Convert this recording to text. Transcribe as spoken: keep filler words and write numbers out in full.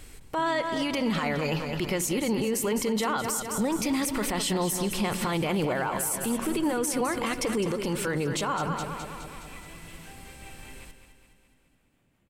But you didn't hire me because you didn't use LinkedIn Jobs. LinkedIn has professionals you can't find anywhere else, including those who aren't actively looking for a new job,